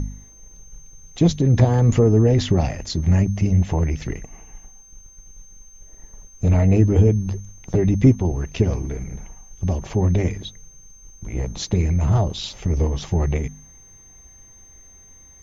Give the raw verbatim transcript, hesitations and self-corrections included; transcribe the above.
just in time for the race riots of nineteen forty-three. In our neighborhood, thirty people were killed in about four days. We had to stay in the house for those four days.